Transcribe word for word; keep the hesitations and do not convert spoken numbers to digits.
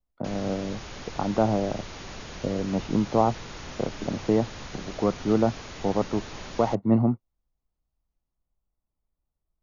آه، عندها آه، الناشئين بتوعها في في لاماسيا، وجوارديولا هو برضو واحد منهم.